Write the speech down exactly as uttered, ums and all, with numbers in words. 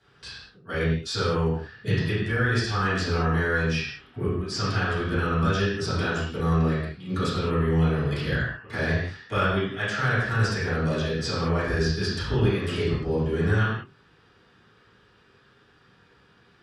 right? So at, at various times in our marriage, we, sometimes we've been on a budget, and sometimes we've been on like, you can go spend whatever you want, I don't really care, okay? But we, I try to kind of stick on a budget, so my wife is, is totally incapable of doing that.